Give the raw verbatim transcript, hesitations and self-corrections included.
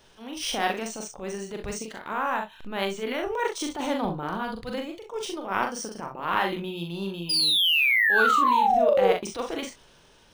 não enxerga essas coisas e depois fica, ah, mas ele é um artista renomado, poderia ter continuado o seu trabalho, mimimi, mimimi. Hoje o livro é Estou Feliz